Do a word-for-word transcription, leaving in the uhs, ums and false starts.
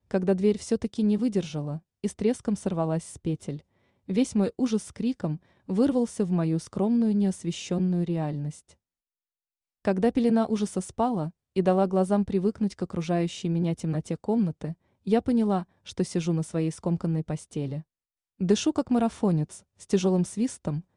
Когда дверь все-таки не выдержала и с треском сорвалась с петель, весь мой ужас с криком вырвался в мою скромную неосвещенную реальность. Когда пелена ужаса спала и дала глазам привыкнуть к окружающей меня темноте комнаты, я поняла, что сижу на своей скомканной постели. Дышу как марафонец, с тяжелым свистом,